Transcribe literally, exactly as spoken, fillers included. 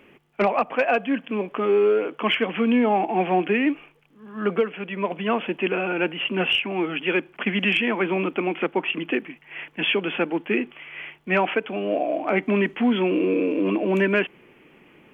Alors après adulte, donc, euh, quand je suis revenu en, en Vendée, le golfe du Morbihan, c'était la, la destination, euh, je dirais, privilégiée en raison notamment de sa proximité, puis bien sûr de sa beauté. Mais en fait, on, avec mon épouse, on, on, on aimait